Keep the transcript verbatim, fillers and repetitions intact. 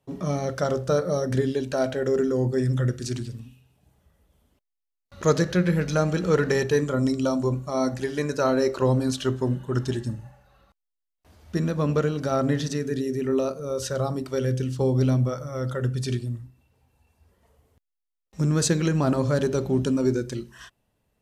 ആ, കറുത്ത ആ, ഗ്രില്ലിൽ ടാറ്റയുടെ ഒരു ലോഗോയും ഘടിപ്പിച്ചിരിക്കുന്നു. പ്രൊജക്റ്റഡ് ഹെഡ്ലാമ്പിൽ ഒരു ഡേ ടൈം റണ്ണിംഗ് ലാമ്പും ആ, ഗ്രില്ലിന് താഴെ ക്രോമിയം സ്ട്രിപ്പും കൊടുത്തിരിക്കുന്നു. പിന്നെ ബമ്പറിൽ ഗാർണിഷ് ചെയ്ത രീതിയിലുള്ള ആ, സെറാമിക് വലയത്തിൽ ഫോഗ് ലാമ്പ് ആ, ഘടിപ്പിച്ചിരിക്കുന്നു. മുൻവശങ്ങളിൽ മനോഹാരിത കൂട്ടുന്ന വിധത്തിൽ